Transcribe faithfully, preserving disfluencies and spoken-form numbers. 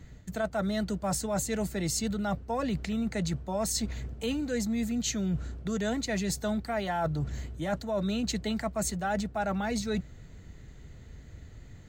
O tratamento passou a ser oferecido na Policlínica de Posse em dois mil e vinte e um, durante a gestão Caiado, e atualmente tem capacidade para mais de oito